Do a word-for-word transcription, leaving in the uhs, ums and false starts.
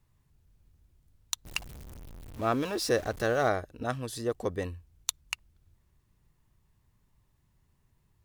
Maame no hyɛ atar a n'ahosu yɛ kɔbɛn.